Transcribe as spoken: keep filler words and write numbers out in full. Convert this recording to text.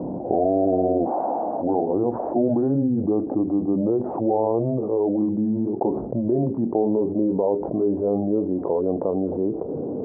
Oh, well, I have so many, but uh, the, the next one uh, will be, of course, many people know me about Malaysian music, Oriental music.